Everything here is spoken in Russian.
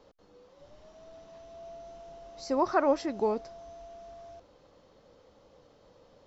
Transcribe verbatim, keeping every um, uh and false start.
всего хороший год